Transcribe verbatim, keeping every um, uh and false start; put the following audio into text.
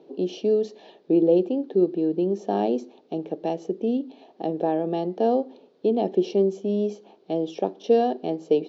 issues relating to building size and capacity, environmental inefficiencies, and structure and safety.